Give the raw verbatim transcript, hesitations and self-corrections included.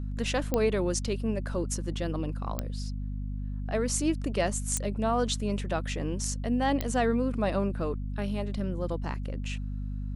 The chef-waiter was taking the coats of the gentlemen callers. I received the guests, acknowledged the introductions, and then, as I removed my own coat, I handed him the little package.